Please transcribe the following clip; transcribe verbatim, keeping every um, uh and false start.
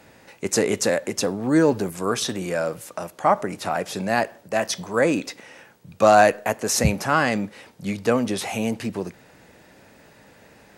It's a, it's a, it's a real diversity of, of property types, and that, that's great. But at the same time, you don't just hand people the